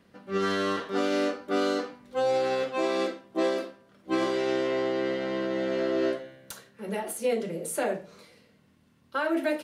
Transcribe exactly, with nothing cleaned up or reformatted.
And that's the end of it. So I would recommend